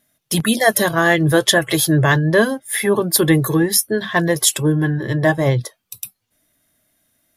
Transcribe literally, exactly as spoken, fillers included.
Die bilateralen wirtschaftlichen Bande führen zu den größten Handelsströmen in der Welt.